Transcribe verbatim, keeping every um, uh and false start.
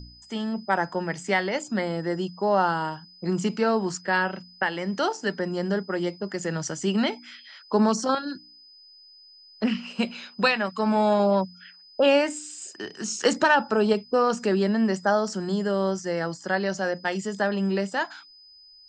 casting para comerciales, me dedico a, en principio, buscar talentos dependiendo del proyecto que se nos asigne. Como son, bueno, como es, es es para proyectos que vienen de Estados Unidos, de Australia, o sea, de países de habla inglesa.